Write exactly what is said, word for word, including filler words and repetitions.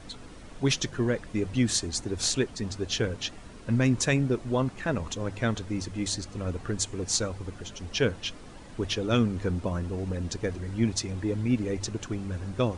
wish to correct the abuses that have slipped into the Church and maintain that one cannot, on account of these abuses, deny the principle itself of the Christian Church, which alone can bind all men together in unity and be a mediator between men and God.